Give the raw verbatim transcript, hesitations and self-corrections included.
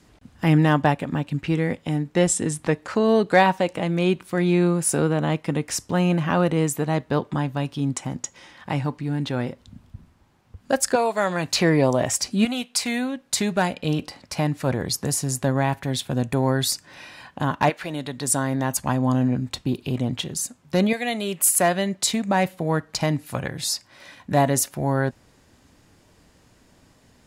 I am now back at my computer, and this is the cool graphic I made for you so that I could explain how it is that I built my Viking tent. I hope you enjoy it. Let's go over our material list. You need two two by eight ten footers. This is the rafters for the doors. Uh, I printed a design, that's why I wanted them to be eight inches. Then you're going to need seven two by four ten footers. That is for